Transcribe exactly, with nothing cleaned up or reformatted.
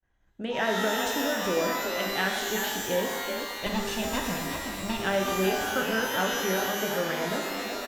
May I run to her door and ask if she is? And if she isn't, may I wait for her out here on the veranda?